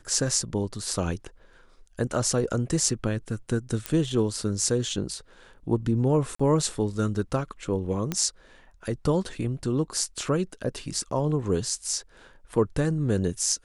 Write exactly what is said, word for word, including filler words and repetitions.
accessible to sight, and as I anticipated that the visual sensations would be more forceful than the tactual ones, I told him to look straight at his own wrists for ten minutes